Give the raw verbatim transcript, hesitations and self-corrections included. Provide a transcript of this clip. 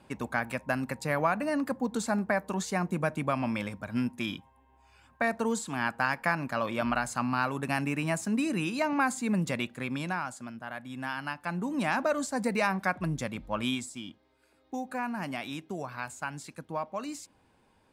itu kaget dan kecewa dengan keputusan Petrus yang tiba-tiba memilih berhenti. Petrus mengatakan kalau ia merasa malu dengan dirinya sendiri yang masih menjadi kriminal, sementara Dina anak kandungnya baru saja diangkat menjadi polisi. Bukan hanya itu, Hasan si ketua polisi